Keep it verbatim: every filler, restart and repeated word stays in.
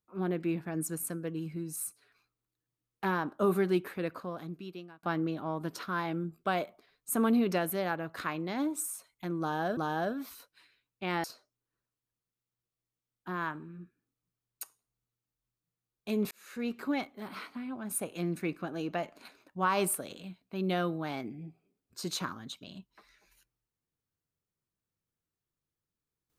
want to be friends with somebody who's um, overly critical and beating up on me all the time, but someone who does it out of kindness and love, love, and um, infrequent, I don't want to say infrequently, but wisely. They know when to challenge me.